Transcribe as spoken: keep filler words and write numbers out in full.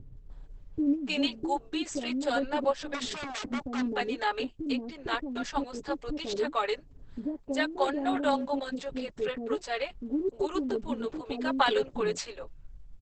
তিনি গুব্বি শ্রী চন্না বসবেশ্বর নাটক কোম্পানি নামে একটি নাট্য সংস্থা প্রতিষ্ঠা করেন, যা কন্নড় রঙ্গমঞ্চ ক্ষেত্রের প্রচারে গুরুত্বপূর্ণ ভূমিকা পালন করেছিল।